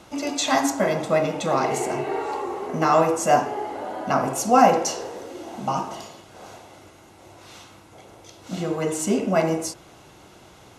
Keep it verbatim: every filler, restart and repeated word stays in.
It's transparent when it dries. Now it's uh, now it's white, but you will see when it's